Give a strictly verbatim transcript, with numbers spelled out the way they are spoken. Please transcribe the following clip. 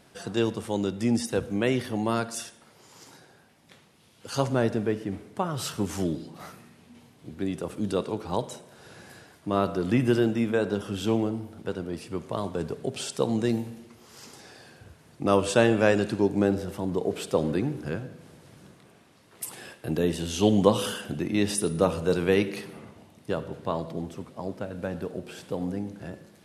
gedeelte van de dienst heb meegemaakt, gaf mij het een beetje een paasgevoel. Ik weet niet of u dat ook had, maar de liederen die werden gezongen, werden een beetje bepaald bij de opstanding. Nou zijn wij natuurlijk ook mensen van de opstanding, hè? En deze zondag, de eerste dag der week, ja, bepaalt ons ook altijd bij de opstanding, hè?